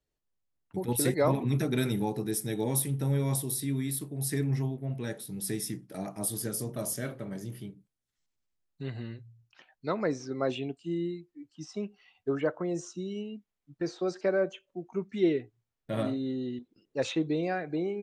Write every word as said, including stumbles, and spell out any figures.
Pô, Então, que sempre rola legal. muita grana em volta desse negócio, então eu associo isso com ser um jogo complexo. Não sei se a associação está certa, mas enfim. Uhum. Não, mas imagino que, que sim. Eu já conheci pessoas que era tipo croupier Aham. e, e achei bem, a- bem